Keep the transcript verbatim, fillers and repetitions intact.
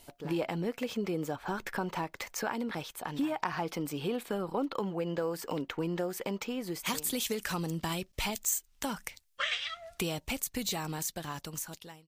Wir ermöglichen den Sofortkontakt zu einem Rechtsanwalt. Hier erhalten Sie Hilfe rund um Windows und Windows N T-Systeme. Herzlich willkommen bei Pets Doc, der Pets Pyjamas Beratungshotline.